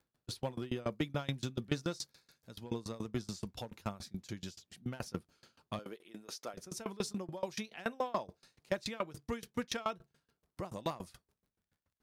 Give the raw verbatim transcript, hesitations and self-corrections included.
just one of the uh, big names in the business, as well as uh, the business of podcasting too, just massive over in the States. Let's have a listen to Welshie and Lyle catching up with Bruce Pritchard, Brother Love.